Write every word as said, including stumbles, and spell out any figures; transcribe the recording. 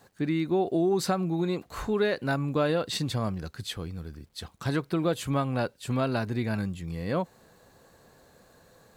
그리고 오오삼구구 님 쿨의 남과여 신청합니다. 그쵸, 이 노래도 있죠. 가족들과 주말, 나, 주말 나들이 가는 중이에요.